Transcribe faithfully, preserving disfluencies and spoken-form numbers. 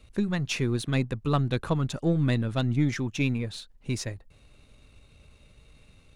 Fu Manchu has made the blunder common to all men of unusual genius, he said.